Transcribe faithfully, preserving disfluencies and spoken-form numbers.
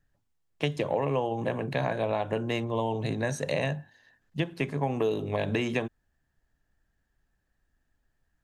cái chỗ đó luôn để mình có thể gọi là running luôn, thì nó sẽ giúp cho cái con đường mà đi trong